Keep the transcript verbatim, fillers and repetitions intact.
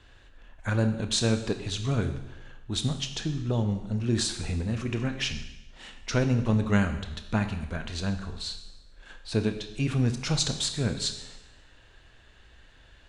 Alan observed that his robe was much too long and loose for him in every direction, trailing upon the ground and bagging about his ankles, so that even with trussed-up skirts